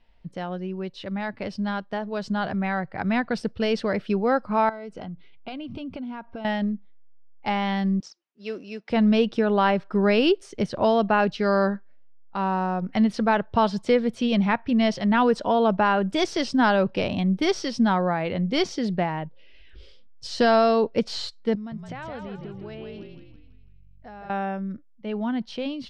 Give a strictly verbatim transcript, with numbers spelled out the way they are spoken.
mentality, which America is not. That was not America. America is the place where if you work hard and anything can happen and you you can make your life great. It's all about your um and it's about positivity and happiness, and now it's all about this is not okay and this is not right and this is bad. So it's the mentality, the way um they want to change